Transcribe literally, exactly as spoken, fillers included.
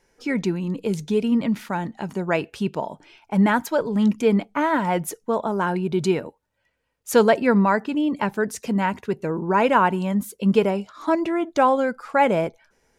you're doing is getting in front of the right people. And that's what LinkedIn ads will allow you to do. So let your marketing efforts connect with the right audience and get a one hundred dollars credit